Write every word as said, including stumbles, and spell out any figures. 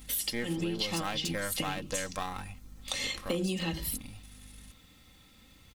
Fearfully was I terrified thereby. Then you have